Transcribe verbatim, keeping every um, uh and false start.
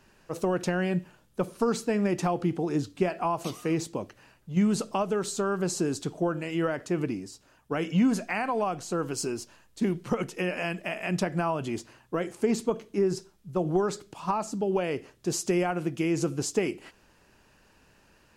authoritarian, the first thing they tell people is get off of Facebook. Use other services to coordinate your activities, right? Use analog services to pro- and, and technologies, right? Facebook is the worst possible way to stay out of the gaze of the state.